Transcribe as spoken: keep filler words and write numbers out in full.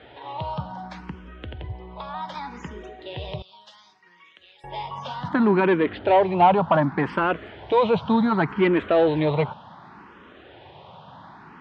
Este lugar es extraordinario para empezar tus estudios aquí en Estados Unidos.